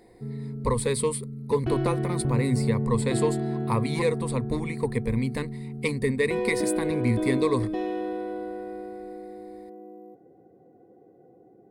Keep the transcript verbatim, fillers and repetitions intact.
Procesos con total transparencia, procesos abiertos al público que permitan entender en qué se están invirtiendo los